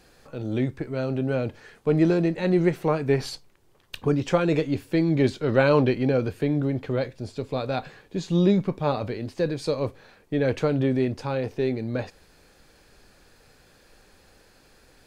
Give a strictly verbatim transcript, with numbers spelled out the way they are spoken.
and loop it round and round. When you're learning any riff like this, when you're trying to get your fingers around it, you know, the fingering correct and stuff like that, just loop a part of it instead of sort of, you know, trying to do the entire thing and mess.